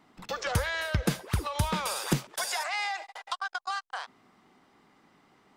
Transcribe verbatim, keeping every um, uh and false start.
Put your hand on the line. Put your hand on the line.